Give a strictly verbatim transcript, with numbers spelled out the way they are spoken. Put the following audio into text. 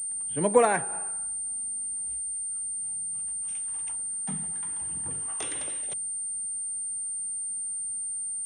什么过来？